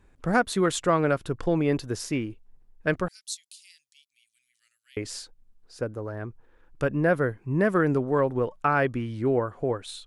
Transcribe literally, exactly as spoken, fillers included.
Perhaps you are strong enough to pull me into the sea, and perhaps you can beat me when we run a race, said the lamb, but never, never in the world will I be your horse.